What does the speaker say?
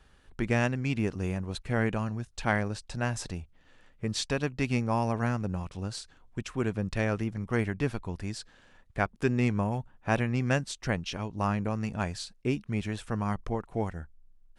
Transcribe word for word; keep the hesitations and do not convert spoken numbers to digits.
began immediately and was carried on with tireless tenacity. Instead of digging all around the Nautilus, which would have entailed even greater difficulties, Captain Nemo had an immense trench outlined on the ice eight meters from our port quarter.